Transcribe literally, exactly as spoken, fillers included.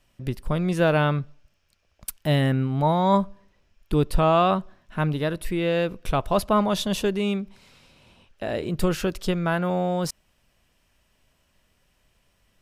بیت کوین میذارم. ما دوتا همدیگه رو توی کلاب هاوس با هم آشنا شدیم. اینطور شد که من و